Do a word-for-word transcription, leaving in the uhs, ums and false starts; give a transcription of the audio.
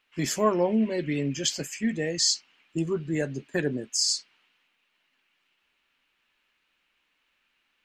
Before long, maybe in just a few days, he would be at the Pyramids.